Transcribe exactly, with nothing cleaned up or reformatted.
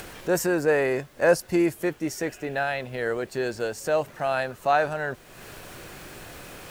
This is a S P fifty sixty-nine here, which is a self-prime five hundred